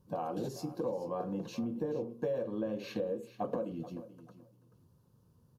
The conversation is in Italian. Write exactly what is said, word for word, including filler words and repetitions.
tale si trova nel cimitero Père Lachaise a Parigi.